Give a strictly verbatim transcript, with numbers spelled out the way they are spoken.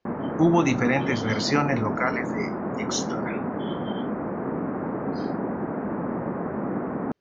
Hubo diferentes versiones locales de "Extra".